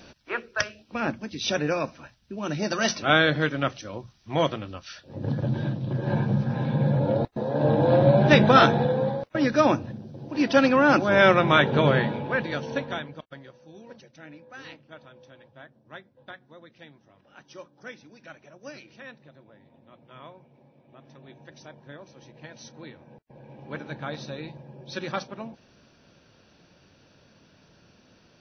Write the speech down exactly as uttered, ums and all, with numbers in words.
If they... Come on, why'd you shut it off? You want to hear the rest of it? I heard enough, Joe. More than enough. Hey, Bob, where are you going? What are you turning around Where for? am I going? Where do you think I'm going, you fool? But you're turning back. You bet I'm turning back. Right back where we came from. But you're crazy. We gotta get away. We can't get away. Not now. Not till we fix that girl so she can't squeal. Where did the guy say? City Hospital?